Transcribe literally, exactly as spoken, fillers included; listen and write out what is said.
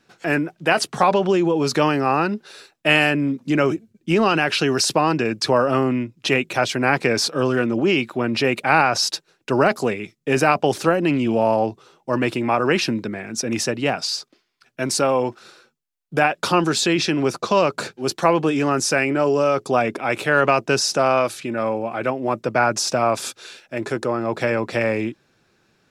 And that's probably what was going on. And, you know, Elon actually responded to our own Jake Kastrenakis earlier in the week when Jake asked directly, is Apple threatening you all or making moderation demands? And he said yes. And so that conversation with Cook was probably Elon saying, no, look, like, I care about this stuff. You know, I don't want the bad stuff. And Cook going, okay, okay.